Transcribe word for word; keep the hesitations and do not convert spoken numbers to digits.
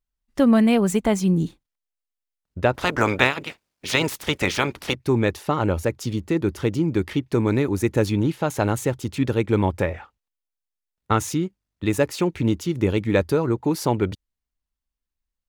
Crypto-monnaie aux États-Unis. D'après Bloomberg, Jane Street et Jump Crypto mettent fin à leurs activités de trading de crypto-monnaies aux États-Unis face à l'incertitude réglementaire. Ainsi, les actions punitives des régulateurs locaux semblent